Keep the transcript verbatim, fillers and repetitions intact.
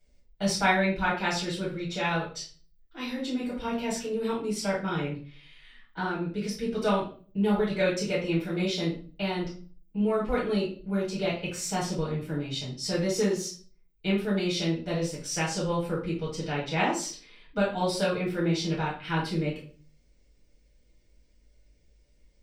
aspiring podcasters would reach out. I heard you make a podcast. Can you help me start mine? Um, because people don't know where to go to get the information, and more importantly, where to get accessible information. So this is information that is accessible for people to digest, but also information about how to make